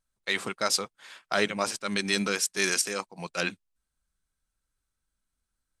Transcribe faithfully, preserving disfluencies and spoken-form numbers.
Ahí fue el caso. Ahí nomás están vendiendo este deseos como tal.